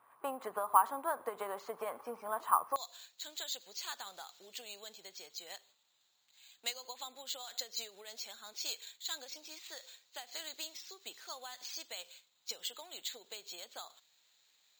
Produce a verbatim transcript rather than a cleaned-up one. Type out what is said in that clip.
并指责华盛顿对这个事件进行了炒作，称这是不恰当的，无助于问题的解决。美国国防部说，这具无人潜航器上个星期四在菲律宾苏比克湾西北九十公里处被劫走。